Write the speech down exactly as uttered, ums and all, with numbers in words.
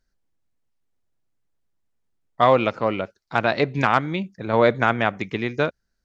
اقول لك اقول لك انا ابن عمي اللي هو ابن عمي عبد الجليل ده